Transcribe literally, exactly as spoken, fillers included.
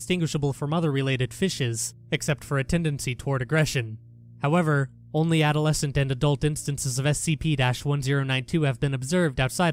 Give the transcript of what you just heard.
distinguishable from other related fishes, except for a tendency toward aggression. However, only adolescent and adult instances of S C P one zero nine two have been observed outside